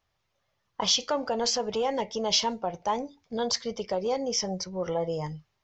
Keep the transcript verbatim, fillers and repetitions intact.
Així com que no sabrien a quin eixam pertany, no ens criticarien ni se'ns burlarien.